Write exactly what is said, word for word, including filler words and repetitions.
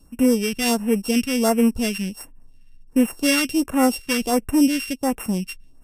grew without her gentle loving presence. His clarity calls forth our tenderest affection.